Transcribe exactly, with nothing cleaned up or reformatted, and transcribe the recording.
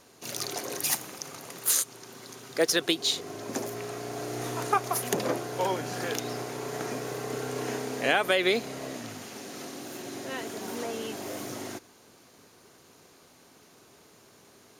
Go to the beach. Holy shit. Yeah, baby. That is amazing.